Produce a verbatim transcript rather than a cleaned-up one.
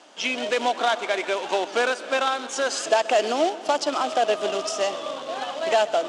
Regim democratic, adică vă oferă speranță? Dacă nu, facem altă revoluție. Gata.